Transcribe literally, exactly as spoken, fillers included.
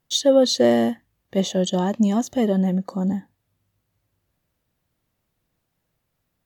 داشته باشه به شجاعت نیاز پیدا نمیکنه.